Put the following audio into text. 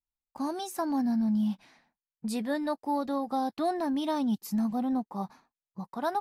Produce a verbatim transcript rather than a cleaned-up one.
神様なのに、自分の行動がどんな未来につながるのかわからな